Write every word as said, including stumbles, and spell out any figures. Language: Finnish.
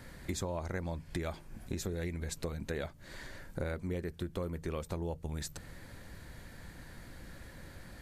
isoa remonttia, isoja investointeja, mietitty toimitiloista luopumista.